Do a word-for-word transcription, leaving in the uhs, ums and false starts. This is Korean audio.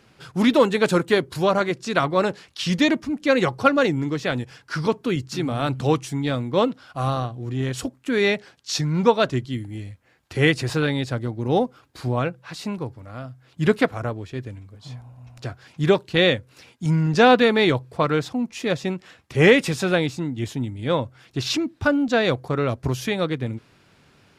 우리도 언젠가 저렇게 부활하겠지라고 하는 기대를 품게 하는 역할만 있는 것이 아니에요. 그것도 있지만 더 중요한 건 아, 우리의 속죄의 증거가 되기 위해 대제사장의 자격으로 부활하신 거구나. 이렇게 바라보셔야 되는 거죠. 어... 자, 이렇게 인자됨의 역할을 성취하신 대제사장이신 예수님이요, 이제 심판자의 역할을 앞으로 수행하게 되는